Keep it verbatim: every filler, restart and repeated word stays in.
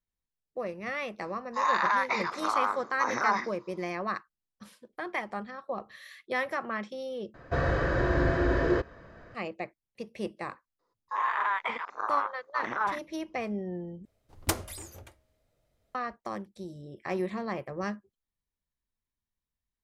ป่วยง่าย แต่ว่ามันไอม่ป่วยกับพี่ เหมือนพี่ใช้โควตาในการป่วยไปแล้วอะ ตั้งแต่ตอน ห้า ขวบ ย้อนกลับมาที่ ไข่แปลก ผิด ๆ อะ ตอนนั้นน่ะที่พี่เป็น ว่าตอนกี่ อายุเท่าไร แต่ว่า